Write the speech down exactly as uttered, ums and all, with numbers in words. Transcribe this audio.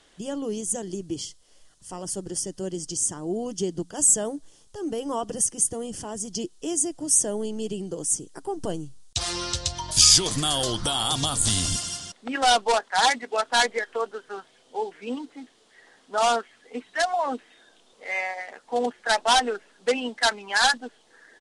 E a Luísa Libich fala sobre os setores de saúde e educação, também obras que estão em fase de execução em Mirim Doce. Acompanhe. Jornal da Amave. Mila, boa tarde. Boa tarde a todos os ouvintes. Nós estamos é, com os trabalhos bem encaminhados